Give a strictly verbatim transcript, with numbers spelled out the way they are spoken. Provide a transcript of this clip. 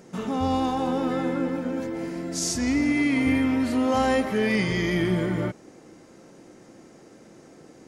Heart seems like a year